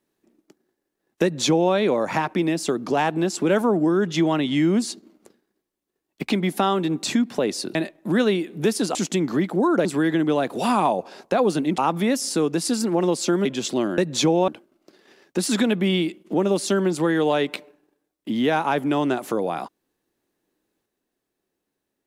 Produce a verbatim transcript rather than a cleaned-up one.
That joy or happiness or gladness, whatever words you want to use, it can be found in two places. And really, this is an interesting Greek word where you're going to be like, wow, that wasn't obvious, so this isn't one of those sermons you just learned. That joy. This is going to be one of those sermons where you're like, yeah, I've known that for a while.